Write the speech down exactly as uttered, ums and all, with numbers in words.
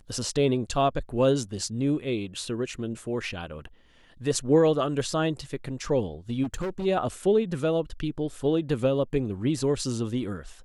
The sustaining topic was this new age Sir Richmond foreshadowed. This world under scientific control, the utopia of fully developed people fully developing the resources of the earth.